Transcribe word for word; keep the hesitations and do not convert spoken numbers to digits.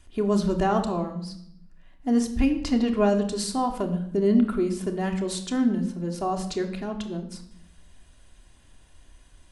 He was without arms, and his paint tended rather to soften than increase the natural sternness of his austere countenance.